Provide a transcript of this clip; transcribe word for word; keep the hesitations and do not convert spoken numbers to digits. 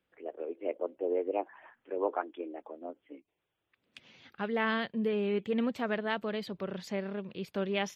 que la provincia de Pontevedra provocan quien la conoce. Habla de, tiene mucha verdad por eso, por ser historias